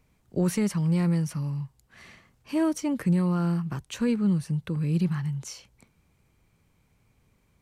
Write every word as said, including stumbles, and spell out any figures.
옷을 정리하면서 헤어진 그녀와 맞춰 입은 옷은 또 왜 이리 많은지.